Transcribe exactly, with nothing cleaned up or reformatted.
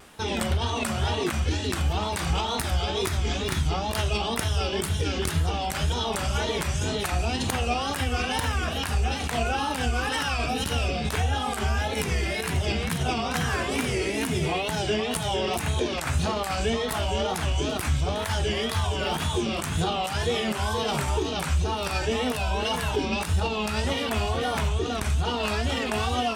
Hare Mola, Hare Mola, Hare Mola, Hare Mola.